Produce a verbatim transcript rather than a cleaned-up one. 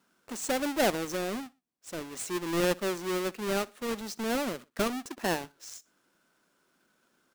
The seven devils, eh? So you see the miracles you were looking out for just now have come to pass.